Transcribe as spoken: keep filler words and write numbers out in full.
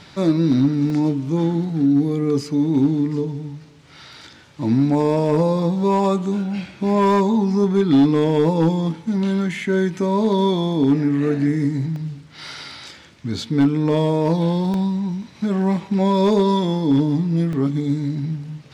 عبده ورسوله أما بعد أعوذ بالله من الشيطان الرجيم بسم الله الرحمن الرحيم